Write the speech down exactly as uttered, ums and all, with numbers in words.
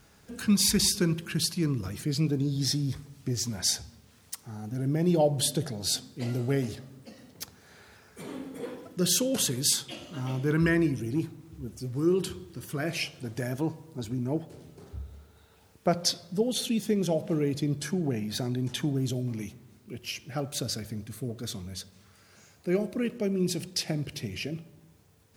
Consistent Christian life isn't an easy business. Uh, there are many obstacles in the way. The sources, uh, there are many really, with the world, the flesh, the devil, as we know. But those three things operate in two ways, and in two ways only, which helps us, I think, to focus on this. They operate by means of temptation,